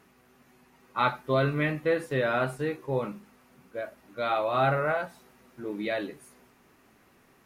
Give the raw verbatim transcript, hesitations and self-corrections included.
Actualmente se hace con gabarras fluviales.